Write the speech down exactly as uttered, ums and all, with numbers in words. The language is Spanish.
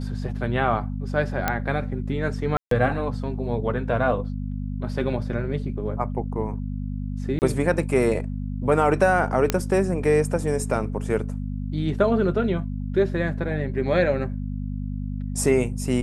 se, se extrañaba. ¿No sabes? Acá en Argentina encima el verano son como cuarenta grados. No sé cómo será en México, güey. ¿A poco? Sí. Pues fíjate que, bueno, ahorita, ahorita ustedes en qué estación están, por cierto. Y estamos en otoño. Ustedes deberían estar en primavera, ¿o no? Sí, sí.